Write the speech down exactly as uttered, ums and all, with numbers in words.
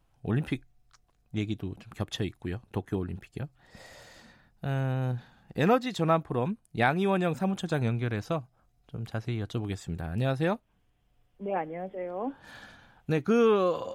올림픽 얘기도 좀 겹쳐 있고요. 도쿄 올림픽이요. 어, 에너지 전환 포럼 양이원영 사무처장 연결해서 좀 자세히 여쭤보겠습니다. 안녕하세요. 네, 안녕하세요. 네, 그